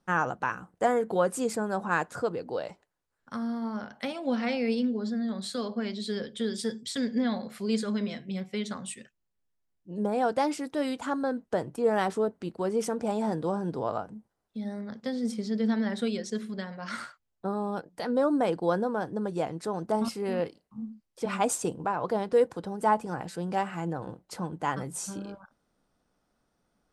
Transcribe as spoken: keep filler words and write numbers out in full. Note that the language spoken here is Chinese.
大了吧？但是国际生的话特别贵。啊，哎，我还以为英国是那种社会，就是就是是是那种福利社会免免费上学。没有，但是对于他们本地人来说，比国际生便宜很多很多了。天呐，但是其实对他们来说也是负担吧。嗯，但没有美国那么那么严重，但是就天，还行吧。我感觉对于普通家庭来说，应该还能承担得起。